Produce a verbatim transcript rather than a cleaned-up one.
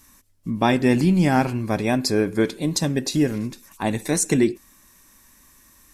Bei der linearen Variante wird intermittierend eine festgelegte